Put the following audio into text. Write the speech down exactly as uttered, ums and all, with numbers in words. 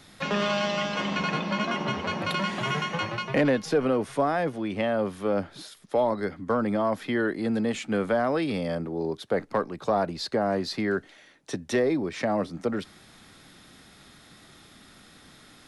And at seven oh five, we have uh, fog burning off here in the Nishna Valley, and we'll expect partly cloudy skies here today with showers and thunders.